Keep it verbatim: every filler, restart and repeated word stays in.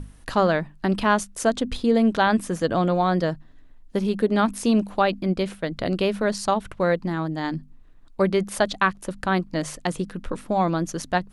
colour and cast such appealing glances at Onawandah that he could not seem quite indifferent and gave her a soft word now and then, or did such acts of kindness as he could perform unsuspected.